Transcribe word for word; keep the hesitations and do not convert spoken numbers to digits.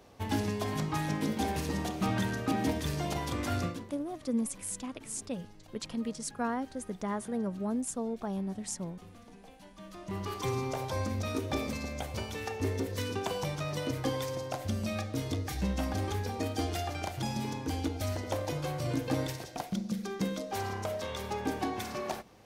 They lived in this ecstatic state, which can be described as the dazzling of one soul by another soul.